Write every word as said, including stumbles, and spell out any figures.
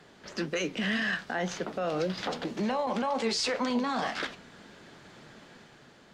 To be, I suppose. No, no, there's certainly not.